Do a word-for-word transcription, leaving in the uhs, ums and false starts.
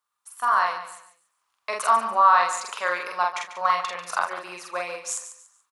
Besides, it's unwise to carry electric lanterns under these waves.